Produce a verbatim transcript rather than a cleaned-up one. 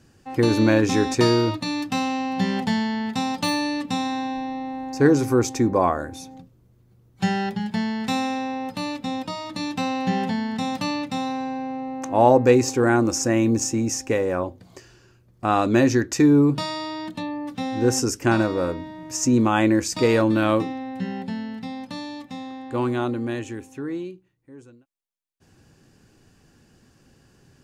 Here's measure two. So here's the first two bars. All based around the same C scale. Uh, measure two, this is kind of a C minor scale note. Going on to measure three, here's a